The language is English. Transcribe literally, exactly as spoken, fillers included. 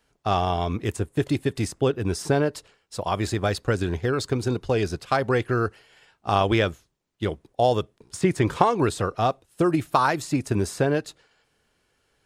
Um, it's a fifty-fifty split in the Senate. So obviously Vice President Harris comes into play as a tiebreaker. Uh, we have, you know, all the seats in Congress are up, thirty-five seats in the Senate.